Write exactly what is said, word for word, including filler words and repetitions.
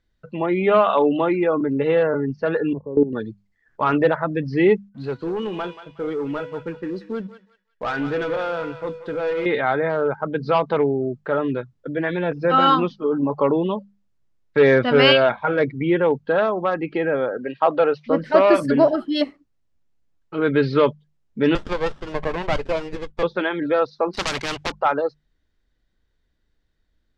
ميه او ميه من اللي هي من سلق المكرونه دي. وعندنا حبه زيت زيتون وملح وملح وفلفل اسود. وعندنا بقى نحط بقى ايه عليها حبه زعتر والكلام ده. بنعملها ازاي بقى؟ اه. بنسلق المكرونه في تمام. في حله كبيره وبتاع، وبعد كده بنحضر بتحط الصلصه بن... السجق فيها. بالظبط. بنسلق بس المكرونه، بعد كده نجيب الطاسه نعمل بيها الصلصه، بعد كده نحط عليها